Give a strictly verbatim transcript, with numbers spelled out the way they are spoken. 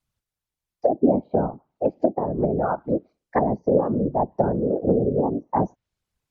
Tot i això, és totalment obvi que la seva amiga Toni Williams està